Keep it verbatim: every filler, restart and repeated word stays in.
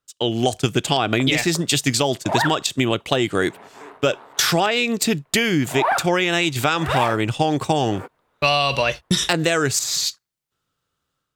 a lot of the time. I mean, yeah. this isn't just Exalted. This might just be my playgroup. But trying to do Victorian Age Vampire in Hong Kong. Oh, boy. And there are